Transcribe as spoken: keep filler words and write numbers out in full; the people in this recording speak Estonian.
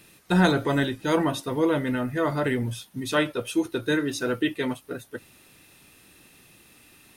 Tähelepanelik ja armastav olemine on hea harjumus, mis aitab suhte tervisele pikemas perspektiivis.